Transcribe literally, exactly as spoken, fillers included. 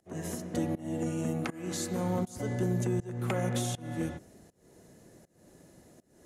With dignity and grace, now I'm slipping through the cracks of your